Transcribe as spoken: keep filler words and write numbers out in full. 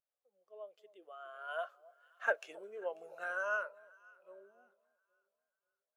มึงก็ลองคิดดิวะหัดคิดมึงดิว่ามึงอ่ะ